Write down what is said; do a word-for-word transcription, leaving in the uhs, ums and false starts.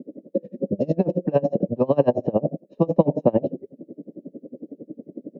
dix-neuf place de Ralassa, soixante-cinq,